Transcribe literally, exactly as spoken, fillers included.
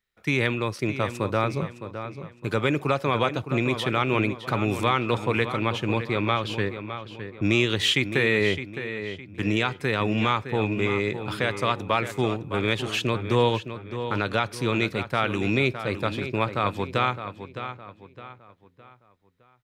הם לא עושים את ההפרדה הזאת. לגבי נקודת המבט הפנימית שלנו, אני כמובן לא חולק על מה שמוטי אמר, שמראשית בניית האומה פה, אחרי הצהרת בלפור, במשך שנות דור, הנהגה הציונית הייתה לאומית, הייתה של תנועת העבודה.